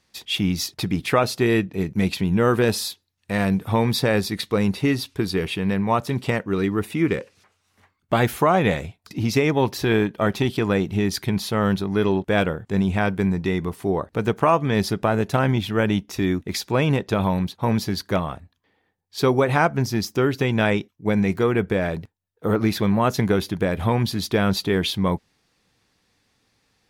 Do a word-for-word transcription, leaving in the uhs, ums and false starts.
She's to be trusted. It makes me nervous. And Holmes has explained his position, and Watson can't really refute it. By Friday, he's able to articulate his concerns a little better than he had been the day before. But the problem is that by the time he's ready to explain it to Holmes, Holmes is gone. So what happens is Thursday night when they go to bed, or at least when Watson goes to bed, Holmes is downstairs smoking.